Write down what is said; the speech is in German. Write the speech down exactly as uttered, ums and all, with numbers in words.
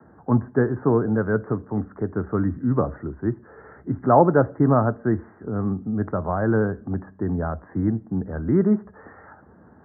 Und der ist so in der Wertschöpfungskette völlig überflüssig. Ich glaube, das Thema hat sich ähm, mittlerweile mit den Jahrzehnten erledigt.